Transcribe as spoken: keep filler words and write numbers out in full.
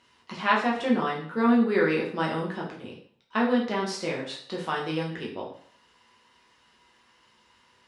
At half after nine, growing weary of my own company, I went downstairs to find the young people.